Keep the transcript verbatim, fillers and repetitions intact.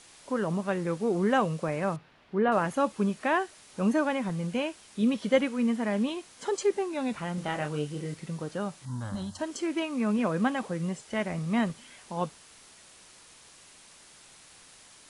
그걸 넘어가려고 올라온 거예요. 올라와서 보니까 영사관에 갔는데 이미 기다리고 있는 사람이 천칠백 명에 달한다라고 얘기를 들은 거죠. 네. 이 천칠백 명이 얼마나 걸리는 숫자라면 어,